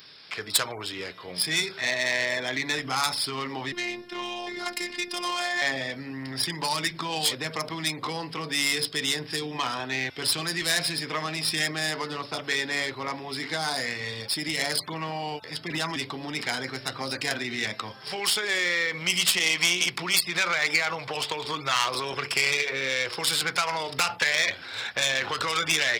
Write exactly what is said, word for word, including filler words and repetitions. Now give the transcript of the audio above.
che diciamo così, ecco. Sì, è la linea di basso, il movimento, anche il titolo è mh, simbolico ed è proprio un incontro di esperienze umane. Persone diverse si trovano insieme, vogliono star bene con la musica e ci riescono e speriamo di comunicare questa cosa che arrivi, ecco. Forse mi dicevi, i puristi del reggae hanno un po' storto il naso perché eh, forse aspettavano da te eh, qualcosa di reggae.